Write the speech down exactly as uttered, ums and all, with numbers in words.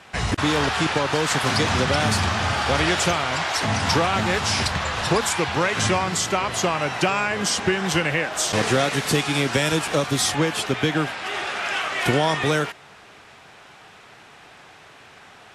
To be able to keep Barbosa from getting to the basket. Plenty of time. Dragic puts the brakes on, stops on a dime, spins and hits. Well, Dragic taking advantage of the switch. The bigger DeJuan Blair.